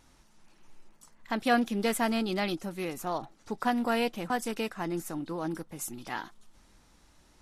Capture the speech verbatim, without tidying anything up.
한편 김 대사는 이날 인터뷰에서 북한과의 대화 재개 가능성도 언급했습니다.